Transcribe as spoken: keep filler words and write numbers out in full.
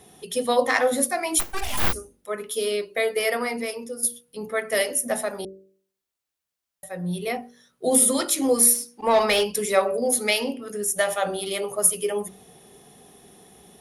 e que voltaram justamente por isso, porque perderam eventos importantes da família, família. Os últimos momentos de alguns membros da família não conseguiram